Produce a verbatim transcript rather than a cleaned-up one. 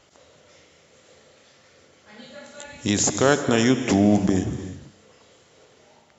искать на ютубе